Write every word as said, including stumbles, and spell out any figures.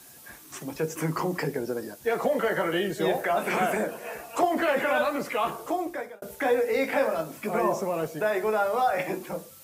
すみません、ちょっと今回からじゃないや。いや、今回からでいいですよ。いいですか？すみません。今回から何ですか？今回から使える英会話なんですけど、はい、素晴らしい。だいごだんは、えっと、